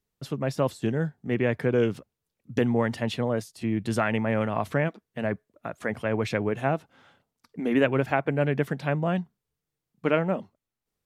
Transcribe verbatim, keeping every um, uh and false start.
with myself sooner. Maybe I could have been more intentional as to designing my own off-ramp. And I, uh, frankly, I wish I would have. Maybe that would have happened on a different timeline, but I don't know.